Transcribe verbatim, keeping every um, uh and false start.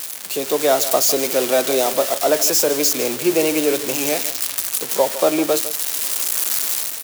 खेतों के आसपास से निकल रहा है तो यहाँ पर अलग से सर्विस लेन भी देने की ज़रूरत नहीं है। तो प्रॉपरली बस